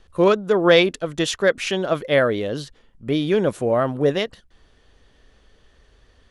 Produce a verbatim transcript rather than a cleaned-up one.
Could the rate of description of areas be uniform with it?